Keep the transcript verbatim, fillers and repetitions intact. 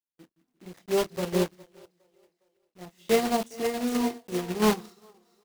לחיות בלב, לאפשר לעצמנו לנוח,